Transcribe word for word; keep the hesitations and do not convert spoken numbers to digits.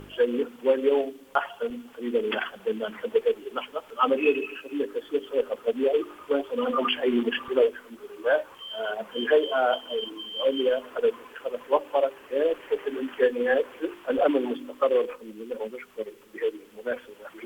جيد واليوم احسن تقريبا الى حد ما لحد هذه اللحظه. العمليه الاستشاريه تسير سيرها طبيعي وما عندهمش اي مشكله والحمد لله. آه الهيئه العليا التي وفرت كافه الامكانيات. الامن مستقر والحمد لله ونشكر بهذه المناسبه